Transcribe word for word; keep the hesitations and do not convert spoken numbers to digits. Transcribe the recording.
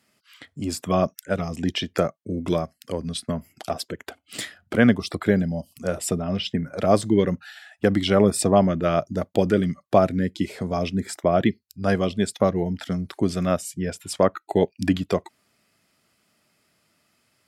iz dva različita ugla, odnosno aspekta. Pre nego što krenemo sa današnjim razgovorom, ja bih želeo sa vama da, da podelim par nekih važnih stvari. Najvažnija stvar u ovom trenutku za nas jeste svakako Digitalk.